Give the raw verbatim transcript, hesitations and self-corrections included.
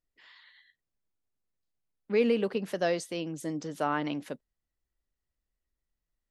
really looking for those things and designing for